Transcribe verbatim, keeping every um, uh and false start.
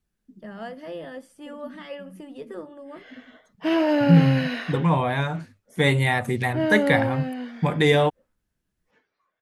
Trời ơi, thấy ờ, siêu hay luôn, siêu dễ thương luôn á. Ừ, đúng rồi á. Về nhà thì làm tất cả mọi điều.